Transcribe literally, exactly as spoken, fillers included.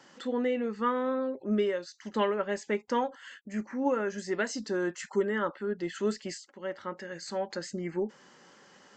tourner le vin, mais euh, tout en le respectant. Du coup, euh, je sais pas si te- tu connais un peu des choses qui s- pourraient être intéressantes à ce niveau.